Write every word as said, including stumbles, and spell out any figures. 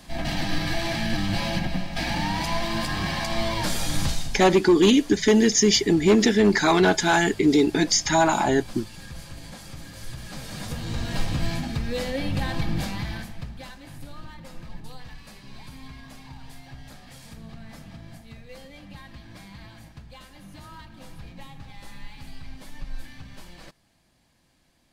Kategorie befindet sich im hinteren Kaunertal in den Ötztaler Alpen.